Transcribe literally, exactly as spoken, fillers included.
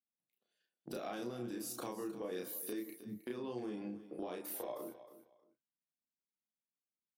The island is covered by a thick, billowing white fog.